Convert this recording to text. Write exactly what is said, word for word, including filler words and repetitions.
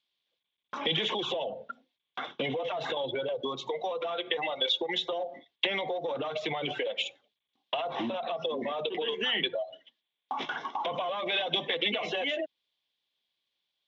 Em discussão. Em votação, os vereadores concordarem, permaneçam como estão. Quem não concordar, que se manifeste. Ata aprovada por unanimidade. Com a palavra, vereador Pedrinho Cassete.